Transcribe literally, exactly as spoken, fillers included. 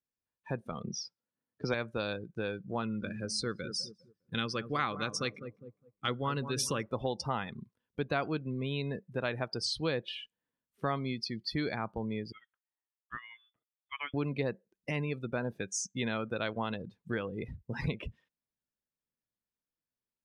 headphones because I have the the one that has service, and I was like, wow, that's like I wanted this like the whole time, but that would mean that I'd have to switch from YouTube to Apple Music. I wouldn't get any of the benefits, you know, that I wanted, really. Like,